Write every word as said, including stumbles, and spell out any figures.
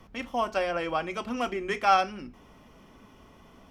ไม่พอใจอะไรวะนี่ก็เพิ่งมาบินด้วยกัน